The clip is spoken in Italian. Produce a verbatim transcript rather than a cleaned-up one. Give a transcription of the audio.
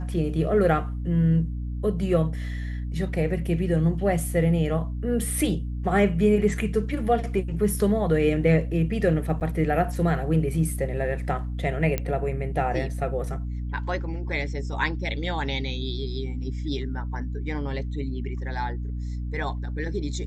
tieniti. Allora, mh, oddio, dici ok, perché Pietro non può essere nero? Mm, sì, ma è- viene descritto più volte in questo modo e, e e Piton fa parte della razza umana, quindi esiste nella realtà. Cioè, non è che te la puoi inventare, Sì, sta cosa. ma poi comunque nel senso anche Hermione nei, nei film, quanto, io non ho letto i libri tra l'altro, però da quello che dice